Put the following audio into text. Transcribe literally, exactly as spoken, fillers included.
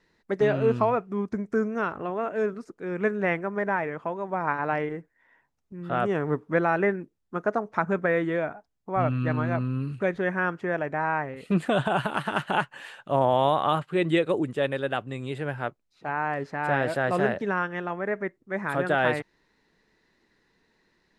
มันจะอืมเออเขาแบบดูตึงๆอ่ะเราก็เออรู้สึกเออเล่นแรงก็ไม่ได้เดี๋ยวเขาก็ว่าอะไรอืมครับเนี่ยแบบเวลาเล่นมันก็ต้องพาเพื่อนไปเยอะๆอะเพราะว่าอืแบบอย่างน้อยกับเพื่อนม ช่วยห้ามช่วยอะไรได้ อ๋ออ๋อเพื่อนเยอะก็อุ่นใจในระดับหนึ่งนี้ใช่ไหมครับใช่ใช่ใช่ใช่ใช่เราเล่นกีฬาไงเราไม่ได้ไปไปหาเข้าใจ เรื่องใคร